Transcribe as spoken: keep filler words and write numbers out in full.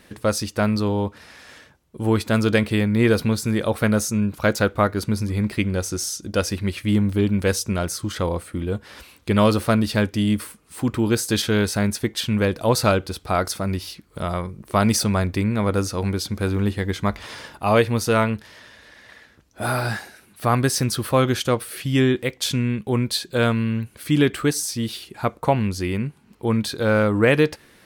was ich dann so, wo ich dann so denke, nee, das müssen sie, auch wenn das ein Freizeitpark ist, müssen sie hinkriegen, dass es, dass ich mich wie im Wilden Westen als Zuschauer fühle. Genauso fand ich halt die futuristische Science-Fiction-Welt außerhalb des Parks, fand ich, äh, war nicht so mein Ding, aber das ist auch ein bisschen persönlicher Geschmack. Aber ich muss sagen, äh, war ein bisschen zu vollgestopft, viel Action und ähm, viele Twists, die ich habe kommen sehen. Und äh, Reddit